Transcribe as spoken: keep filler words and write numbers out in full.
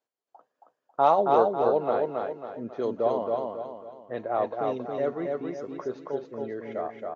I'll work all night until dawn, and I'll clean every piece of crystal in your shop.